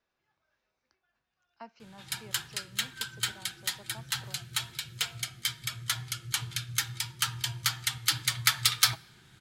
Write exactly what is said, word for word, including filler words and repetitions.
афина сбер джой вместе собираемся заказ про